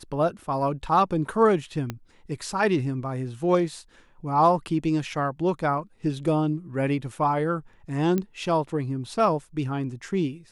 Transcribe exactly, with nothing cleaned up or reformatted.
Spilett followed Top, encouraged him, excited him by his voice, while keeping a sharp lookout, his gun ready to fire, and sheltering himself behind the trees.